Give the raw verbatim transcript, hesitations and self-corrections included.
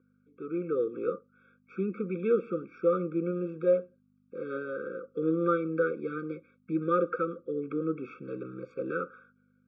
duruyla oluyor. Çünkü biliyorsun şu an günümüzde e, online'da yani bir markan olduğunu düşünelim mesela.